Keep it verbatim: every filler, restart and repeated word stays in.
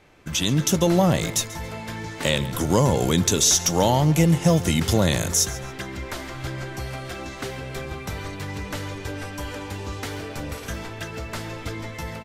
Into the light and grow into strong and healthy plants.